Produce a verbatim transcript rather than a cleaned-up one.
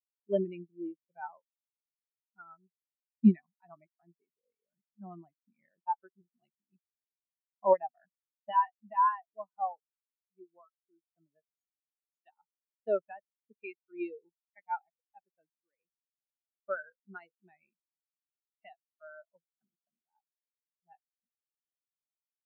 limiting beliefs about, um, you know, I don't make friends easily, or no one likes me, or that person doesn't like me, or whatever. That that will help you work through some of this stuff. So if that's the case for you, check out episode three for my my tip for overcoming some of that. that.